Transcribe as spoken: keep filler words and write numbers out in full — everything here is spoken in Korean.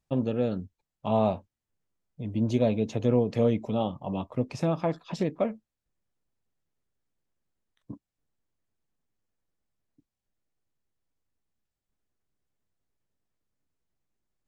사람들은 아, 이 민지가 이게 제대로 되어 있구나. 아마 그렇게 생각하실걸?